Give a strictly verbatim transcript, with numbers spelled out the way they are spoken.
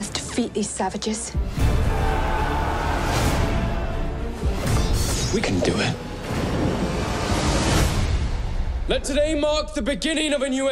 Let's defeat these savages. We can do it. Let today mark the beginning of a new